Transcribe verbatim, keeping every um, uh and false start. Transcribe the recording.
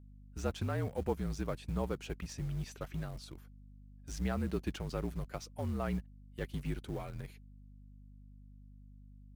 Zaczynają obowiązywać nowe przepisy ministra finansów. Zmiany dotyczą zarówno kas online, jak i wirtualnych.